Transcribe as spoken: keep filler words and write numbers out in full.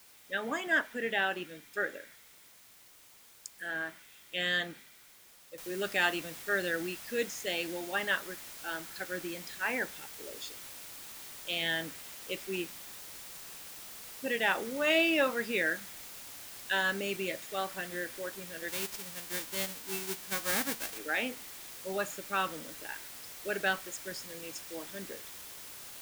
Now, why not put it out even further? Uh, and if we look out even further, we could say, well, why not um, cover the entire population? And if we put it out way over here, uh, maybe at twelve hundred, fourteen hundred, eighteen hundred, then we would cover everybody, right? Well, what's the problem with that? What about this person who needs four hundred?